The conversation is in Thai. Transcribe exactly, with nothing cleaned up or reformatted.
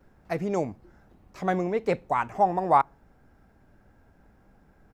ไอพี่หนุ่มทำไมมึงไม่เก็บกวาดห้องบ้างวะ